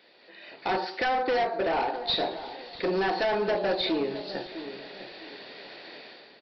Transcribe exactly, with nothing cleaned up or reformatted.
Ascolta e abbraccia, che una santa pazienza.